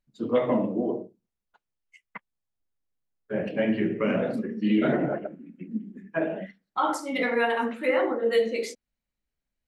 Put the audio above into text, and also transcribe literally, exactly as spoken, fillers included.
So welcome on board. Thank you for that. Afternoon, everyone. I'm Priya, one of the fixed